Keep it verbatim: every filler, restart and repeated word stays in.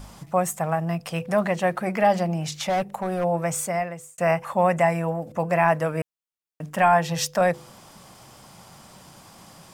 postala neki događaj koji građani iščekuju, vesele se, hodaju po gradovi, traže što je